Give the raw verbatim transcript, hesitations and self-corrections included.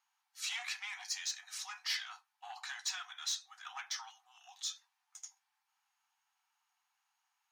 Few communities in Flintshire are coterminous with electoral wards.